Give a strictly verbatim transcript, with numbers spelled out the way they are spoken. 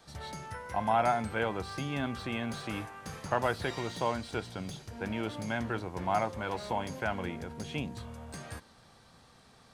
Amada unveiled the C M C N C Carbicycler Sawing Systems, the newest members of Amada's metal sawing family of machines.